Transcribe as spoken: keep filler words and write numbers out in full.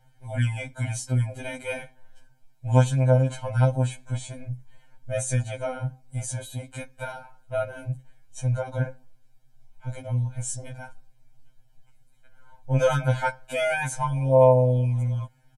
우리의 그리스도인들에게 무엇인가를 전하고 싶으신 메시지가 있을 수 있겠다라는 생각을 하기도 했습니다. 오늘은 학계에서